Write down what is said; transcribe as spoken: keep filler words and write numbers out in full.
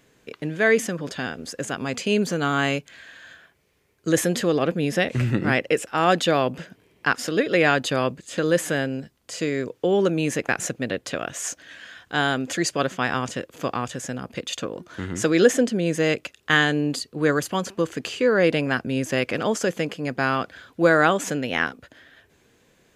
in very simple terms, is that my teams and I listen to a lot of music, right? It's our job, absolutely our job, to listen to all the music that's submitted to us um, through Spotify arti- for artists in our pitch tool. Mm-hmm. So we listen to music and we're responsible for curating that music and also thinking about where else in the app